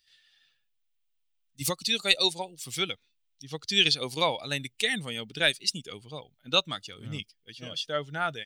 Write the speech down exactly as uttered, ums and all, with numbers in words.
Die vacature kan je overal vervullen. Die vacature is overal. Alleen de kern van jouw bedrijf is niet overal. En dat maakt jou ja. uniek. Weet je wel? Ja. Als je daarover nadenkt.